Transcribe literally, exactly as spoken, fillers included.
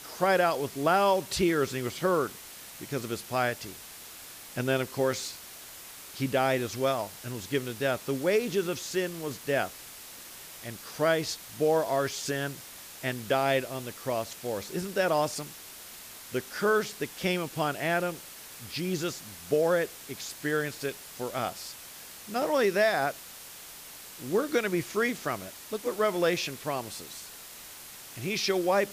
cried out with loud tears, and he was heard because of his piety. And then, of course, he died as well and was given to death. The wages of sin was death, and Christ bore our sin and died on the cross for us. Isn't that awesome? The curse that came upon Adam, Jesus bore it, experienced it for us. Not only that, we're going to be free from it. Look what Revelation promises. And he shall wipe